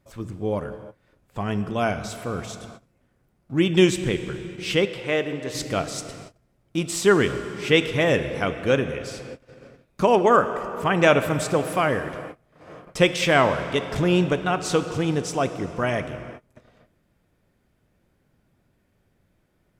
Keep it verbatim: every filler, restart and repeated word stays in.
with water. Find glass first. Read newspaper. Shake head in disgust. Eat cereal. Shake head how good it is. Call work. Find out if I'm still fired. Take shower. Get clean, but not so clean it's like you're bragging.